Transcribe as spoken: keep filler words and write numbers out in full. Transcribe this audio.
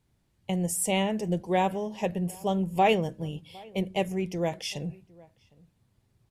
and the sand and the gravel had been flung violently in every direction.